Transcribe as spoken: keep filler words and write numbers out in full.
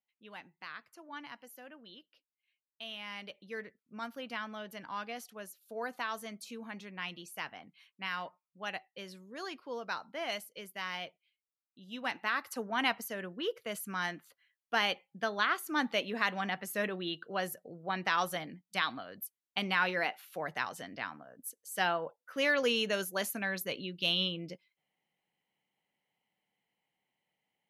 You went back to one episode a week, and your monthly downloads in August was four thousand two hundred ninety-seven. Now, what is really cool about this is that you went back to one episode a week this month, but the last month that you had one episode a week was one thousand downloads, and now you're at four thousand downloads. So clearly those listeners that you gained